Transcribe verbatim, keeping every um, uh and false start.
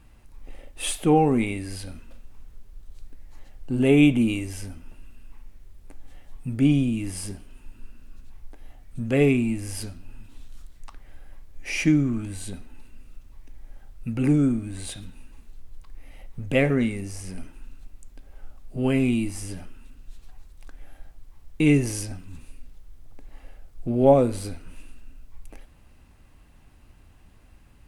stories, ladies, bees, bays, shoes, blues, berries, ways, is, was.